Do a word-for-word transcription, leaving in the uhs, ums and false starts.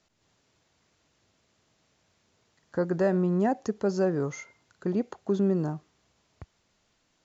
когда меня ты позовешь клип кузьмина